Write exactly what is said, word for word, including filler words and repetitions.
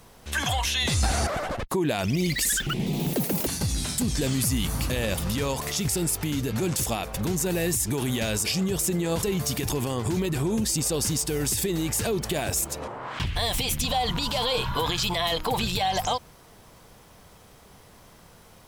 Plus branché. Cola Mix. Toute la musique. Air, Björk, Chicks on Speed, Goldfrapp, Gonzalez, Gorillaz, Junior Senior, Tahiti quatre-vingts, Who Made Who, Seesaw Sisters, Phoenix, Outcast. Un festival bigarré, original, convivial.